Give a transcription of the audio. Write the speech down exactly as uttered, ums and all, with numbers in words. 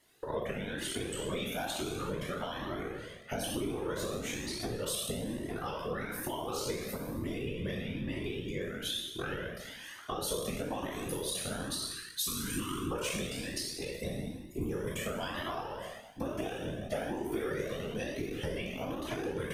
Alternator spins way faster than the Ring Behind has real resolutions, and it'll spin and operate flawlessly for many, many, many years, right? Uh, so think about it in those terms. So there's not much maintenance in, in your wind turbine at all, but that, that will vary a little bit depending on the type of wind